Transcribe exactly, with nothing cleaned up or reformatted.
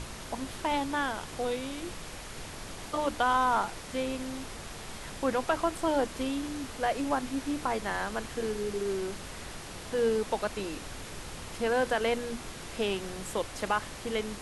โอ้ยแฟนอ่ะโอ้ยสุดอ่ะจริงอุ๋ยต้องไปคอนเสิร์ตจริงและอีวันที่พี่ไปนะมันคือคือปกติเทเลอร์จะเล่นเพลงสดใช่ปะที่เล่น